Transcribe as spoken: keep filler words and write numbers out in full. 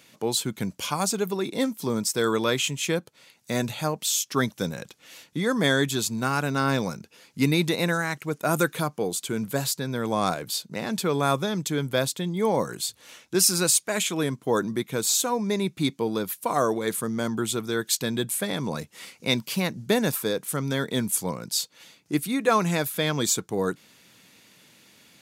couples who can positively influence their relationship and help strengthen it. Your marriage is not an island. You need to interact with other couples to invest in their lives and to allow them to invest in yours. This is especially important because so many people live far away from members of their extended family and can't benefit from their influence. If you don't have family support,